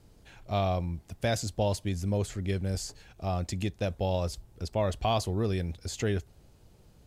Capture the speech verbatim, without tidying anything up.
Um, the fastest ball speeds, the most forgiveness uh, to get that ball as, as far as possible, really, and as straight